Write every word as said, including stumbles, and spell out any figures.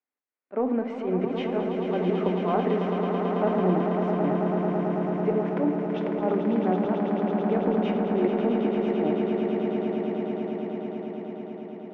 Ровно в семь вечера подъехал по адресу указанному в письме. Дело в том, что пару дней назад я получила на электронке письмо.